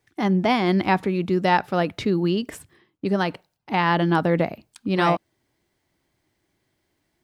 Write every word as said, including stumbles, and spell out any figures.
And then after you do that for like two weeks, you can like add another day, you know? Right.